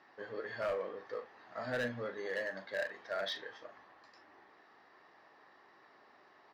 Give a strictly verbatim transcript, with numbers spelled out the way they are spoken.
ހުރިހާ ވަގުތު އަހަރެން ހުރީ އޭނަ ކައިރި ތާށިވެފަ